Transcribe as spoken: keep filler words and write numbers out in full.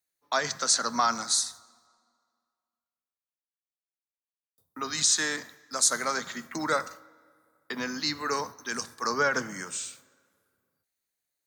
a estas hermanas. Lo dice la Sagrada Escritura en el libro de los Proverbios.